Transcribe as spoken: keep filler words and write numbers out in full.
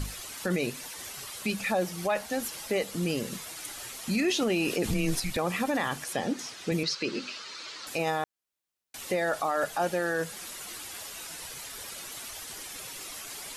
for me. Because what does fit mean? Usually it means you don't have an accent when you speak, and there are other